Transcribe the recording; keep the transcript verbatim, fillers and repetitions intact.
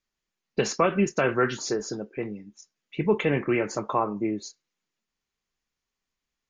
Despite these divergences in opinions, people can agree on some common views.